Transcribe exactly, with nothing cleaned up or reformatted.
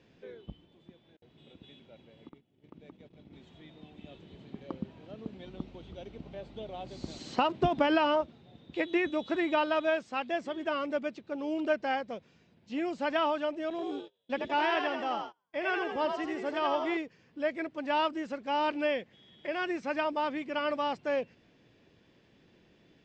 ਤੁਸੀਂ ਆਪਣੇ ਪ੍ਰਤੀਨਿਧ ਕਰ ਰਹੇ ਹੈਗੇ ਲੈ ਕੇ ਆਪਣੇ ਮਿਨਿਸਟਰੀ ਨੂੰ ਜਾਂ ਕਿਸੇ ਜਿਹੜੇ ਉਹਨਾਂ ਨੂੰ ਮਿਲਣ ਦੀ ਕੋਸ਼ਿਸ਼ ਕਰ ਰਹੇ ਕਿ ਪ੍ਰੋਟੈਸਟ ਦਾ ਰਾਹ ਦਿੱਤਾ। ਸਭ ਤੋਂ ਪਹਿਲਾਂ ਕਿੰਨੀ ਦੁੱਖ ਦੀ ਗੱਲ ਹੈ ਸਾਡੇ ਸੰਵਿਧਾਨ ਦੇ ਵਿੱਚ ਕਾਨੂੰਨ ਦੇ ਤਹਿਤ ਜਿਹਨੂੰ ਸਜ਼ਾ ਹੋ ਜਾਂਦੀ ਉਹਨੂੰ ਲਟਕਾਇਆ ਜਾਂਦਾ, ਇਹਨਾਂ ਨੂੰ ਫਾਂਸੀ ਦੀ ਸਜ਼ਾ ਹੋ ਗਈ। ਲੇਕਿਨ ਪੰਜਾਬ ਦੀ ਸਰਕਾਰ ਨੇ ਇਹਨਾਂ ਦੀ ਸਜ਼ਾ ਮਾਫੀ ਕਰਾਉਣ ਵਾਸਤੇ